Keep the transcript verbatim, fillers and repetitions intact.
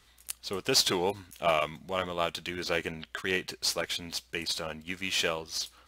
So with this tool, um, what I'm allowed to do is I can create selections based on U V shells